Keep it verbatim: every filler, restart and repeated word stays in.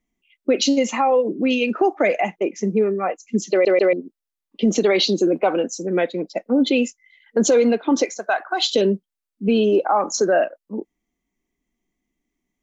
which is how we incorporate ethics and human rights consider- considerations in the governance of emerging technologies. And so in the context of that question, the answer that